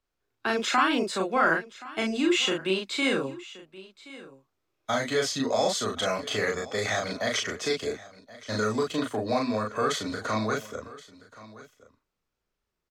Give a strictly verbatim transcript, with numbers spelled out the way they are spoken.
I'm trying to work, and you should be too. I guess you also don't care that they have an extra ticket, and they're looking for one more person to come with them.